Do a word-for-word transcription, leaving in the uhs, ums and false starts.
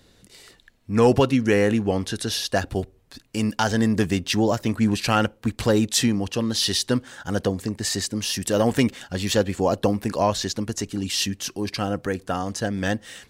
Nobody really wanted to step up in as an individual. I think we was trying to, we played too much on the system, and I don't think the system suits. I don't think, as you said before, I don't think our system particularly suits us trying to break down ten men.